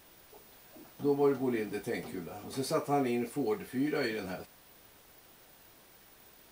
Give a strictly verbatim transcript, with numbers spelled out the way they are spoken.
Då var det Bolinder tändkula. Och så satte han in Ford fyra i den här.